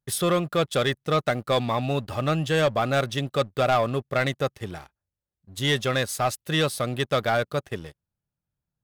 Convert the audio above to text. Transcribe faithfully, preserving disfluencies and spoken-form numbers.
କିଶୋରଙ୍କ ଚରିତ୍ର ତାଙ୍କ ମାମୁଁ ଧନଞ୍ଜୟ ବାନାର୍ଜୀଙ୍କ ଦ୍ୱାରା ଅନୁପ୍ରାଣିତ ଥିଲା, ଯିଏ ଜଣେ ଶାସ୍ତ୍ରୀୟ ସଙ୍ଗୀତ ଗାୟକ ଥିଲେ ।